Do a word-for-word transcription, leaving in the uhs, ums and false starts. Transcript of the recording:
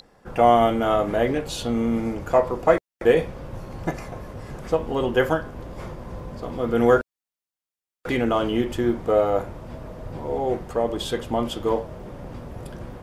On uh, magnets and copper pipe today. Something a little different. Something I've been working on. Seen it on YouTube uh, oh probably six months ago.